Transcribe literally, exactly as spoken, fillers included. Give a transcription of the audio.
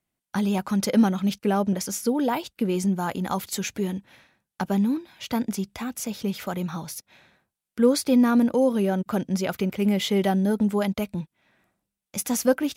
Alia konnte immer noch nicht glauben, dass es so leicht gewesen war, ihn aufzuspüren. Aber nun standen sie tatsächlich vor dem Haus. Bloß den Namen Orion konnten sie auf den Klingelschildern nirgendwo entdecken. »Ist das wirklich